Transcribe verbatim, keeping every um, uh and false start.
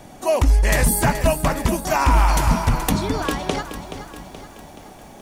Essa tropa do Buca.